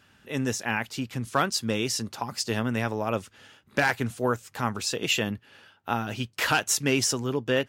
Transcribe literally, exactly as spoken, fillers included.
In this act, he confronts Mace and talks to him, and they have a lot of back and forth conversation. Uh, he cuts Mace a little bit.